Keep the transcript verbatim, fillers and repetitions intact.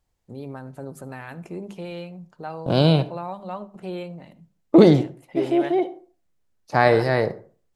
นี่มันสนุกสนานคืนเคงเราอืมมีนักร้องร้องเพลงเนี่ยอุ้ยเนี่ยฟิลนี้ไหมใช่อ่าใช่